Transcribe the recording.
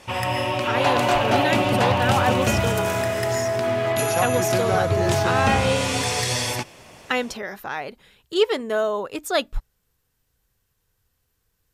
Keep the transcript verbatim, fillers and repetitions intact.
I am twenty-nine years old now. I will still not do this. I will still not do this. I, I am terrified. Even though it's like